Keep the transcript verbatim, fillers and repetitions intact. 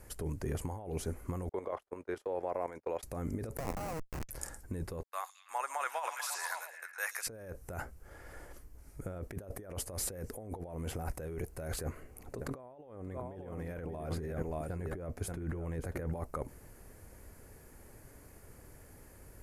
tuntia, jos mä halusin. Mä nukuin kaksi tuntia soovaa ravintolassa tai mitä tahansa. Niin tota, mä olin, mä olin valmis siihen. Et ehkä se, että pitää tiedostaa se, että onko valmis lähteä yrittäjäksi. Ja totta kai aloja on niinku miljoonia erilaisia, erilaisia ja nykyään pystyy duunia tekemään vaikka